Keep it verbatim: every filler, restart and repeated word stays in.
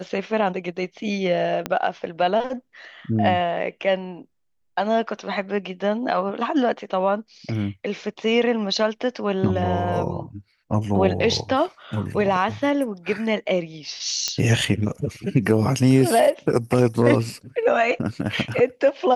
اسافر عند جدتي آه، بقى في البلد. امم. آه، كان انا كنت بحب جدا او لحد دلوقتي طبعا امم. الفطير المشلتت وال الله. الله. والقشطة الله. والعسل والجبنة القريش. يا اخي بقى جوعنيش. بس الدايت باظ. اللي هو ايه، الطفلة